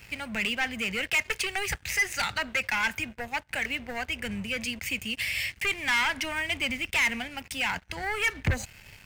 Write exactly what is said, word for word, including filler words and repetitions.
Cappuccino बड़ी वाली दे दी, और कैपेचिनो भी सबसे ज़्यादा बेकार थी, बहुत कड़वी, बहुत ही गंदी अजीब सी थी। फिर ना जो उन्होंने दे दी थी कैरमल मकियातो, ये बहुत